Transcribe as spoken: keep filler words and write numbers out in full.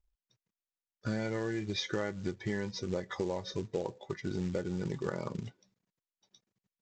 I had already described the appearance of that colossal bulk which was embedded in the ground.